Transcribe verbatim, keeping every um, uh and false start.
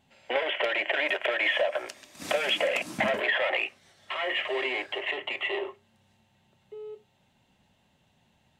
Lows thirty-three to thirty-seven. Thursday, partly sunny. Highs forty-eight to fifty-two.